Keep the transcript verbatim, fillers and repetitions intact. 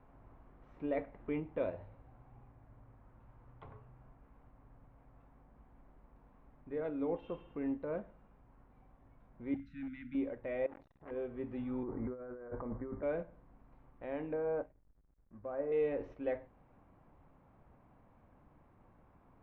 select printer. There are lots of printer which may be attached uh, with you your uh, computer, and uh, by select